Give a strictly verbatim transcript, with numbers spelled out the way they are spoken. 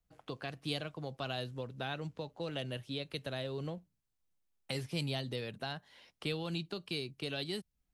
tocar tierra como para desbordar un poco la energía que trae uno. Es genial, de verdad. Qué bonito que, que lo hayas